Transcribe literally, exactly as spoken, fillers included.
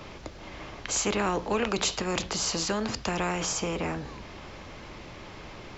сериал ольга четвертый сезон вторая серия